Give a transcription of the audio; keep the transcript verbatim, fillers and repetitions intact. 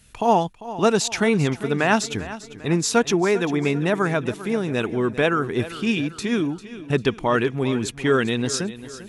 Paul, let us train him for the master, and in such a way that we may never have the feeling that it were better if he, too, had departed when he was pure and innocent.